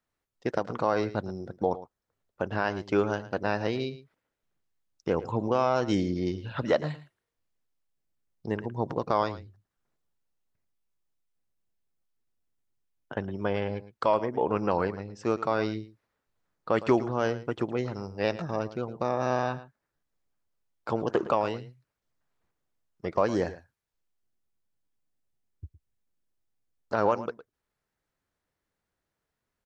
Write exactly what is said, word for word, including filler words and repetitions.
chứ tao vẫn coi phần phần một. Phần hai thì chưa hay, phần hai thấy kiểu không có gì hấp dẫn ấy, nên cũng không có coi. Anime coi mấy bộ nổi nổi mà hồi xưa coi coi chung thôi, coi chung với thằng em thôi chứ không có không có tự coi ấy. Mày có gì à? À, One,